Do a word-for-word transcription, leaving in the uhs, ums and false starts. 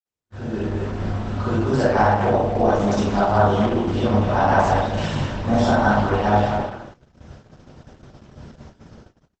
คือคือผู้จัดการปวดปวดจริงๆครับตอนนี้อยู่ที่โรงพยาบาลอาศัยไม่สามารถคุยได้ครับ